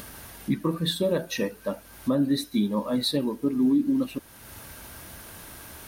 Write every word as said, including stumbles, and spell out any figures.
Il professore accetta, ma il destino ha in serbo per lui una sorpresa.